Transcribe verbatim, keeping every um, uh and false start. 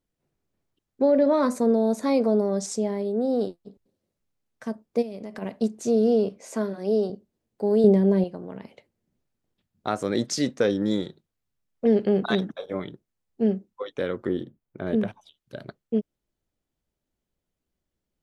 ボールはその最後の試合に勝って、だからいちい、さんい、ごい、なないがもらえる。あ、そのいちい対にい、うんうんうさんいん。対よんい、うんごい対ろくい、なない対はちいみたいな。うん